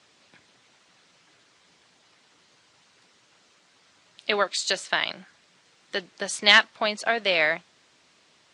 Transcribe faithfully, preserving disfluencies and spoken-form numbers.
It works just fine. The, the snap points are there.